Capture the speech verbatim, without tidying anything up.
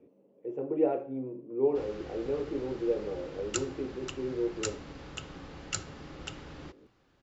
And somebody asked me loan, I, I never say no to them. Uh, I don't say, don't say no to them.